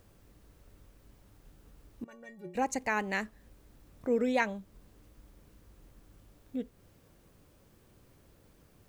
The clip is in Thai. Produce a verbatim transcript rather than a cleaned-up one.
มันวันหยุดราชการนะรู้หรือยังหยุด